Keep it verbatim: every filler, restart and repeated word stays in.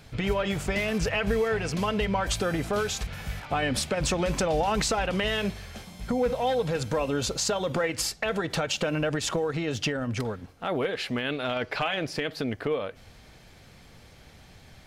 B Y U fans everywhere, it is Monday, March thirty-first. I am Spencer Linton alongside a man who, with all of his brothers, celebrates every touchdown and every score. He is Jarom Jordan. I wish, man. Uh, Kai and Samson Nacua.